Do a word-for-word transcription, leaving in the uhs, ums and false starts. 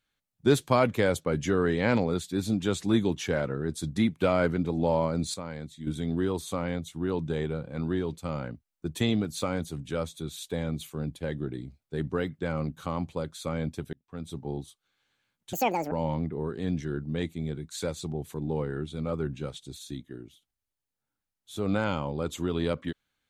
This podcast by Jury Analyst isn't just legal chatter. It's a deep dive into law and science using real science, real data, and real time. The team at Science of Justice stands for integrity. They break down complex scientific principles to serve those wronged or injured, making it accessible for lawyers and other justice seekers. So now, let's really up your